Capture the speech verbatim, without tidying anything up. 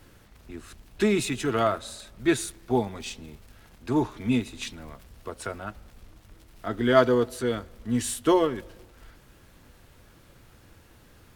И в тысячу раз беспомощней двухмесячного пацана. Оглядываться не стоит.